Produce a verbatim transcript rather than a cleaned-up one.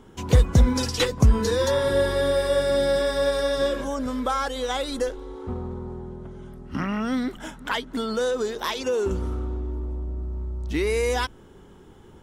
Kettim bir kettimde bunun bari kaydı. Hmm, kayıtlı ve kaydı. Yeah.